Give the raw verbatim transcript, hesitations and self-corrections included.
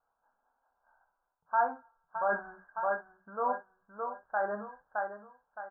High, buzz, buzz, low, low, silence, silence, silence.